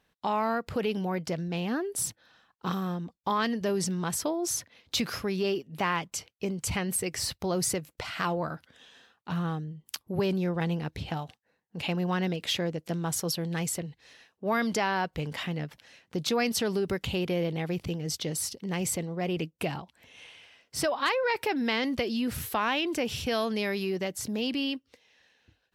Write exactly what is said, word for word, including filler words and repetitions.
are putting more demands um, on those muscles to create that intense, explosive power um, when you're running uphill. Okay, we want to make sure that the muscles are nice and warmed up and kind of the joints are lubricated and everything is just nice and ready to go. So I recommend that you find a hill near you that's maybe